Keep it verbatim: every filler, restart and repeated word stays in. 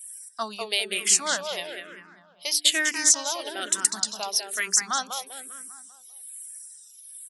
Oh, you may make sure of him. His charities alone amount to twenty thousand francs a month.